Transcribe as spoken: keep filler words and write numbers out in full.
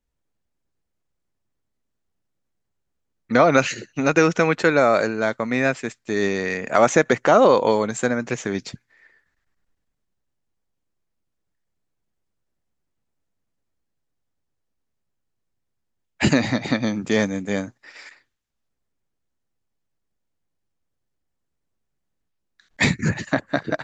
No, no, ¿no te gusta mucho la, la comida este, a base de pescado o necesariamente el ceviche? Entiendo, entiendo.